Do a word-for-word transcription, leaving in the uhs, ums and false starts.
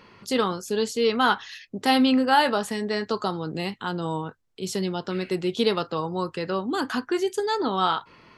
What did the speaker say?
もちろんするし、まあタイミングが合えば宣伝とかもね、あの一緒にまとめてできればとは思うけど、まあ確実なのは